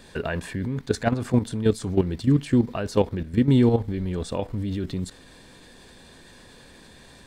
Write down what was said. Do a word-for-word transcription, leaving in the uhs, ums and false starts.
einfügen. Das Ganze funktioniert sowohl mit YouTube als auch mit Vimeo. Vimeo ist auch ein Videodienst.